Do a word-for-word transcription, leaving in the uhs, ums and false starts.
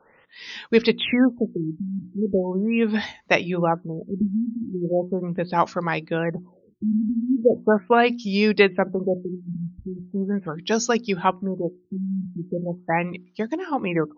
We have to choose to say, I believe that you love me. I believe that you're working this out for my good. I believe that just like you did something good for me in two seasons, or just like you helped me to experience your goodness then, you're going to help me to